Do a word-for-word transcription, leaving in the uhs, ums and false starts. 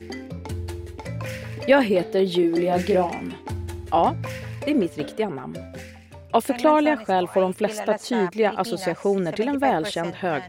Jag heter Julia Gran. Ja, det är mitt riktiga namn. Av förklarliga skäl får de flesta tydliga associationer till en välkänd hög